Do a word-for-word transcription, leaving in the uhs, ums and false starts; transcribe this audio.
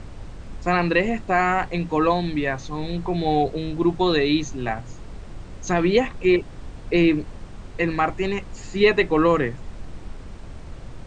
San Andrés está en Colombia, son como un grupo de islas. ¿Sabías que eh, el mar tiene siete colores?